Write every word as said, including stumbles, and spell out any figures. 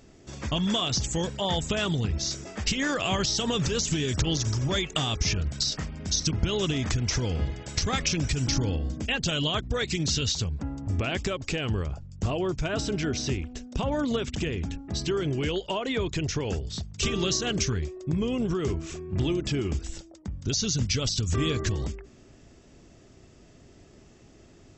A must for all families. Here are some of this vehicle's great options: stability control, traction control, anti-lock braking system, backup camera, power passenger seat, power liftgate, steering wheel audio controls, keyless entry, moonroof, Bluetooth. This isn't just a vehicle,